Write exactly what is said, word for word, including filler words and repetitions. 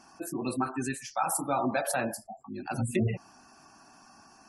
oder es macht dir sehr viel Spaß sogar, um Webseiten zu programmieren. Also finde